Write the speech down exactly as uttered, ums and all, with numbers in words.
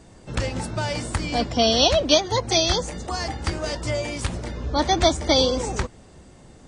Okay, get the taste. What do I taste? What is this taste?